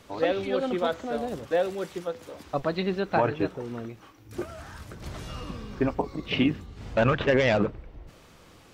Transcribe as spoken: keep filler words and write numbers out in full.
Zero motivação, zero motivação. Ó, pode resetar, Morte. reseta o Mag. Se não fosse X, eu não tinha ganhado.